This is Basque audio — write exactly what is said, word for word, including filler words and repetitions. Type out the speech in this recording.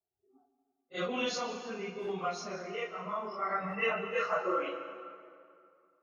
Egun ezagutzen ditugun baserriek hamabosgarren mendean dute jatorria.